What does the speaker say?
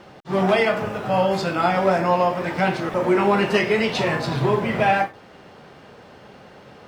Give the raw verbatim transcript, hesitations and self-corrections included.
We're way up in the polls in Iowa and all over the country, but we don't want to take any chances. We'll be back.